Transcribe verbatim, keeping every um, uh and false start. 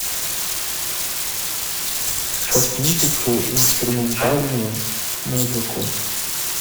Послушайте инструментальную музыку.